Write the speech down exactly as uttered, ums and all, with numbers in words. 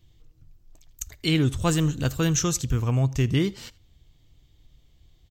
Et le troisième, la troisième chose qui peut vraiment t'aider,